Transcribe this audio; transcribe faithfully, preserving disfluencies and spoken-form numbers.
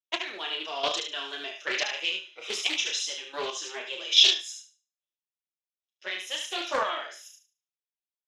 Everyone involved in no-limit freediving is interested in rules and regulations. Francisco Ferraris.